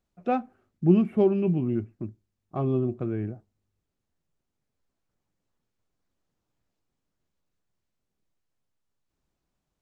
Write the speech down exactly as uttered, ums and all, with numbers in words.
da bunun sorununu buluyorsun anladığım kadarıyla.